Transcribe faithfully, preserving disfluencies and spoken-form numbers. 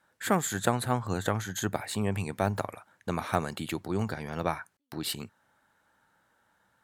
上使张苍和张世之把新元平给扳倒了，那么汉文帝就不用赶元了吧？不行。